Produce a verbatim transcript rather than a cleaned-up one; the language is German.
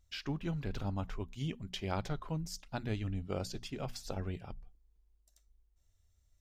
Studium der Dramaturgie und Theaterkunst an der University of Surrey ab.